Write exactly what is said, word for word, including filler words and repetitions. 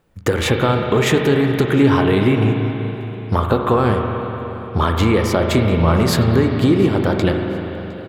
दर्शकान अशे तरेन तकली हालयली न्ही, म्हाका कळ्ळें म्हाजी येसाची निमाणी संदय गेली हातांतल्यान.